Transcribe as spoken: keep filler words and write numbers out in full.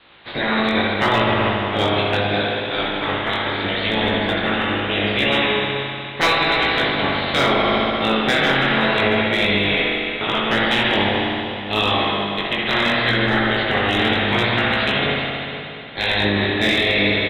and they